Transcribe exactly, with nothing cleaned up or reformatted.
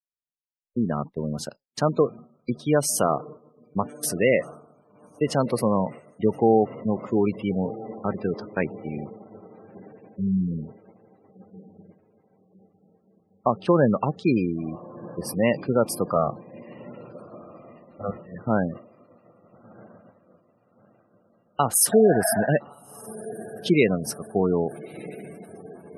いいなって思いました。ちゃんと行きやすさマックスで、で、ちゃんとその旅行のクオリティもある程度高いっていう。うん。あ、去年の秋ですね。くがつとか。はい。あ、そうですね。え、綺麗なんですか、紅葉。